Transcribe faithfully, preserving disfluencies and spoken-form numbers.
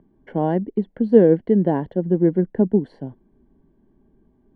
tribe is preserved in that of the river Kabusa.